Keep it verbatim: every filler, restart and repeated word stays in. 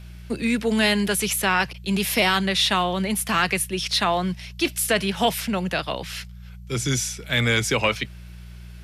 Übungen, dass ich sage, in die Ferne schauen, ins Tageslicht schauen? Gibt es da die Hoffnung darauf? Das ist eine sehr häufig